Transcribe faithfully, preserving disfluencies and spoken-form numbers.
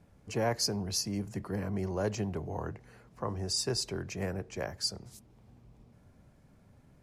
Jackson received the Grammy Legend Award from his sister Janet Jackson.